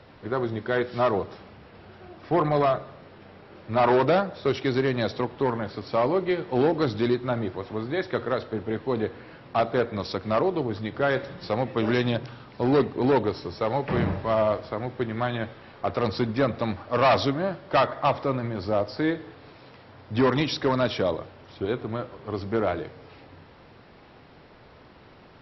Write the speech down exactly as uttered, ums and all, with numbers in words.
когда возникает народ. Формула народа с точки зрения структурной социологии логос делить на мифос. Вот здесь как раз при переходе от этноса к народу возникает само появление логоса, само, само понимание о трансцендентном разуме как автономизации диурнического начала. Все это мы разбирали.